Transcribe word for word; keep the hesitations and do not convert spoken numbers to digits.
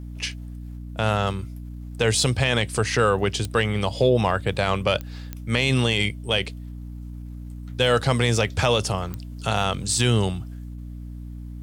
Um, there's some panic for sure, which is bringing the whole market down, but mainly like there are companies like Peloton, um, Zoom,